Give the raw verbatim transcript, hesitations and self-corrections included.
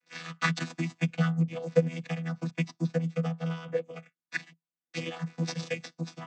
Aceasta este clamul de o femeie care n-a fost expusă niciodată la adevăr. El a fost expus la